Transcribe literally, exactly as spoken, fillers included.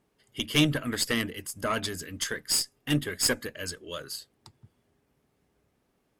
He came to understand its dodges and tricks, and to accept it as it was.